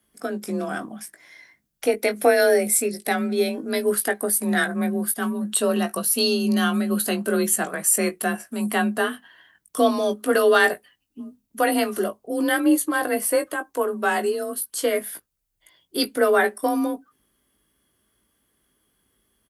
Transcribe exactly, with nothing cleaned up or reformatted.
Continuamos. ¿Qué te puedo decir también? Me gusta cocinar, me gusta mucho la cocina, me gusta improvisar recetas, me encanta como probar, por ejemplo, una misma receta por varios chefs y probar cómo